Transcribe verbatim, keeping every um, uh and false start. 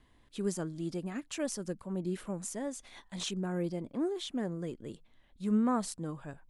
She was a leading actress of the Comédie Française, and she married an Englishman lately. You must know her.